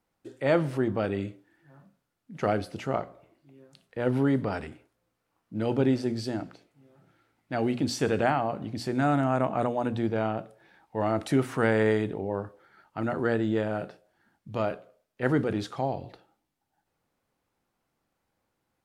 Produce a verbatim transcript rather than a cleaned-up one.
Everybody yeah. drives the truck. Yeah. Everybody. Nobody's exempt. Yeah. Now we can sit it out. You can say, no, no, I don't, I don't want to do that, or I'm too afraid, or I'm not ready yet. But everybody's called.